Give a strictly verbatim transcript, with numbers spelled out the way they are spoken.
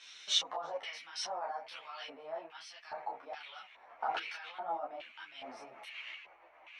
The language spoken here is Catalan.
Suposa que és massa barat trobar la idea i massa car copiar-la, aplicar-la novament amb èxit.